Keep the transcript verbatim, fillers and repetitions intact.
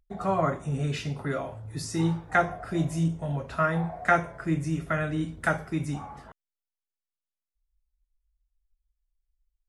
card in Haitian Creole. You see quatre crédits one more time, quatre crédits, finally quatre crédits.